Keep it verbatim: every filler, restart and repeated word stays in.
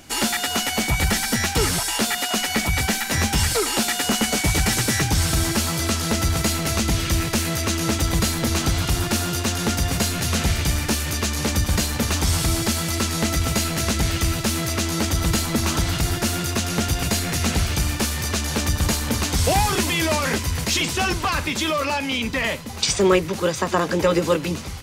Și sălbaticilor la minte! Ce se mai bucură satana când te aude vorbind?